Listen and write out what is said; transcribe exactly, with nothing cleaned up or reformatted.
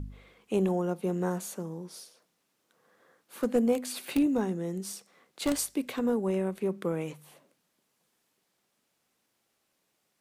in all of your muscles. For the next few moments, just become aware of your breath.